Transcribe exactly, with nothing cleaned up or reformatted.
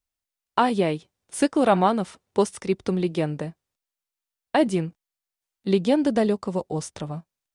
Ай-яй. Цикл романов «Постскриптум легенды». один. Легенды далекого острова.